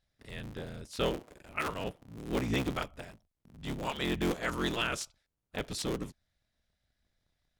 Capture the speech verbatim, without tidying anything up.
And uh, so, I don't know. What do you think about that? Do you want me to do every last episode of